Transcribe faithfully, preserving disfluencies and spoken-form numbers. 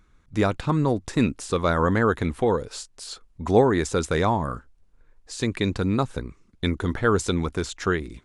The autumnal tints of our American forests, glorious as they are, sink into nothing in comparison with this tree.